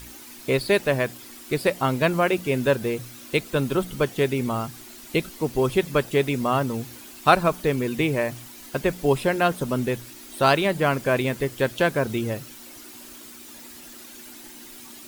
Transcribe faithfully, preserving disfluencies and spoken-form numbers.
ਇਸੇ ਤਹਿਤ ਕਿਸੇ ਆਂਗਣਵਾੜੀ ਕੇਂਦਰ ਦੇ ਇੱਕ ਤੰਦਰੁਸਤ ਬੱਚੇ ਦੀ ਮਾਂ ਇੱਕ ਕੁਪੋਸ਼ਿਤ ਬੱਚੇ ਦੀ ਮਾਂ ਨੂੰ ਹਰ ਹਫ਼ਤੇ ਮਿਲਦੀ ਹੈ ਅਤੇ ਪੋਸ਼ਣ ਨਾਲ ਸੰਬੰਧਿਤ ਸਾਰੀਆਂ ਜਾਣਕਾਰੀਆਂ ਤੇ ਚਰਚਾ ਕਰਦੀ ਹੈ।